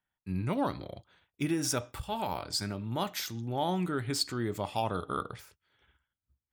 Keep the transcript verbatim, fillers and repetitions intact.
normal. It is a pause in a much longer history of a hotter Earth.